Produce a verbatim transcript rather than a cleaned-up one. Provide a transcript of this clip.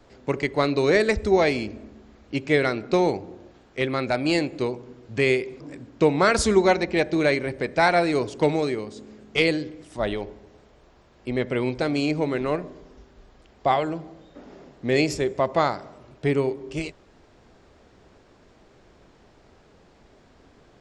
Porque cuando Él estuvo ahí y quebrantó el mandamiento de tomar su lugar de criatura y respetar a Dios como Dios, Él falló. Y me pregunta mi hijo menor, Pablo, me dice, papá, pero ¿qué?